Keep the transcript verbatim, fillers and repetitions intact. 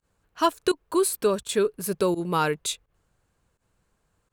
ہفتُک کُس دۄہ چھُ زٕتووُہ مارچ؟